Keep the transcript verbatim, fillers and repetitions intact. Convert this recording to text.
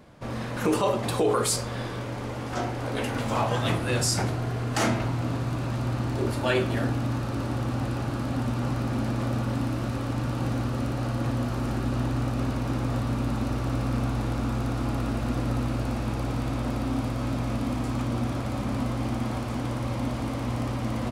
I love the doors. I'm gonna try to follow it like this. It's light in here.